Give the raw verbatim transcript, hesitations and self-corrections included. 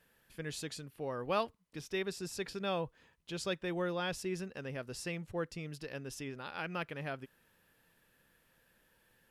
Finished six and four. Well, Gustavus is six and zero, just like they were last season, and they have the same four teams to end the season. I, I'm not going to have the